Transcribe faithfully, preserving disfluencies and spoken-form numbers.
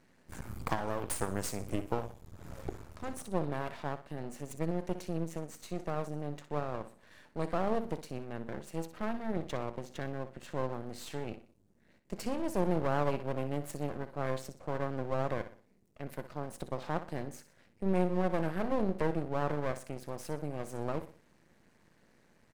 call-out for missing people? Constable Matt Hopkins has been with the team since two thousand twelve. Like all of the team members, his primary job is general patrol on the street. The team is only rallied when an incident requires support on the water. And for Constable Hopkins, who made more than one hundred thirty water rescues while serving as a life